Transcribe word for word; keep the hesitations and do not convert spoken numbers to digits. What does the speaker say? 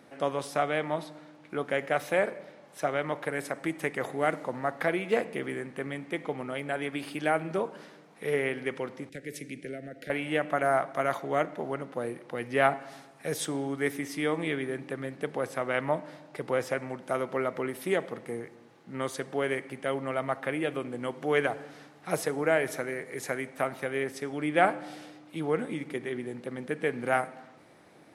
Todos sabemos lo que hay que hacer, sabemos que en esas pistas hay que jugar con mascarilla y que evidentemente, como no hay nadie vigilando, eh, el deportista que se quite la mascarilla para, para jugar, pues bueno, pues, pues ya es su decisión y evidentemente pues sabemos que puede ser multado por la policía porque no se puede quitar uno la mascarilla donde no pueda asegurar esa, de, esa distancia de seguridad y bueno, y que evidentemente tendrá